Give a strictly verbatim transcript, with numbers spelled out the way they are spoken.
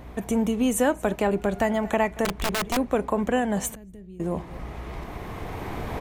Tinc divisa perquè li pertany amb caràcter privatiu per compra en estat de vídua.